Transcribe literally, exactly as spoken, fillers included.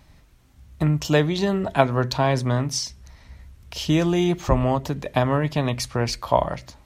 In television advertisements, Keeley promoted the American Express card.